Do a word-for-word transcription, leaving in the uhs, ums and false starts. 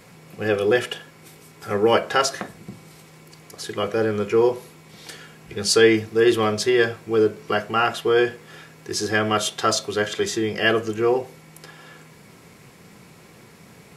We have a left and a right tusk. I'll sit like that in the jaw. You can see these ones here where the black marks were. This is how much tusk was actually sitting out of the jaw.